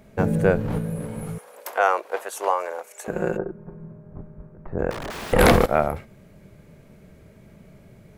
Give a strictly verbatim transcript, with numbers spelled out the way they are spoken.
enough to, um, if it's long enough to, to you know, uh,